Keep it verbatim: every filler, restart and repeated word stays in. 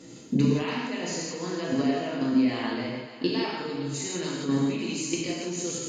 Durante la seconda guerra mondiale la produzione automobilistica fu sospesa.